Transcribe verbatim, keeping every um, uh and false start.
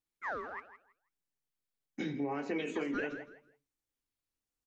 वहां से मेरे को इंटरेस्ट